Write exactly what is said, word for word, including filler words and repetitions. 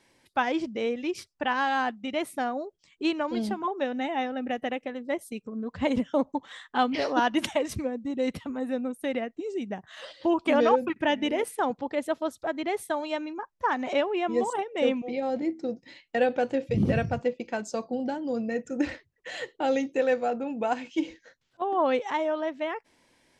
pais deles para a direção e não me Sim. chamou o meu, né? Aí eu lembrei até daquele versículo, mil cairão ao meu lado e dez mil à direita, mas eu não seria atingida. Porque meu eu não fui para a direção, porque se eu fosse para a direção ia me matar, né? Eu ia, ia morrer mesmo. O pior de tudo. Era para ter feito, era para ter ficado só com o Danone, né? Tudo, além de ter levado um barque. Foi, aí eu levei a